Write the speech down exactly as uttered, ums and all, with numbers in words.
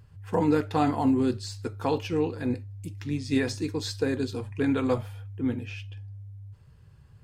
From that time onwards, the cultural and ecclesiastical status of Glendalough diminished.